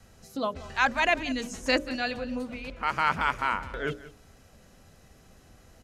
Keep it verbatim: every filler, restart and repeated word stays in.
flop. I'd rather be in a certain Hollywood movie. Ha ha ha ha.